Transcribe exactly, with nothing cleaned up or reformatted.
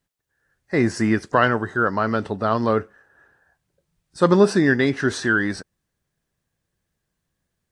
Hey Z, it's Brian over here at My Mental Download. So I've been listening to your nature series,